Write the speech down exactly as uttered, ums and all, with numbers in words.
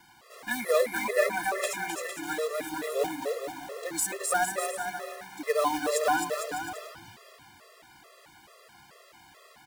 to get all this done.